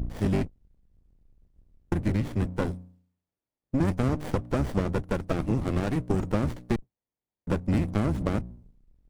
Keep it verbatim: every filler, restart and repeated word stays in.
गिरीश मित्तल। मैं आप सबका स्वागत करता हूं हमारे पॉडकास्ट में आज बात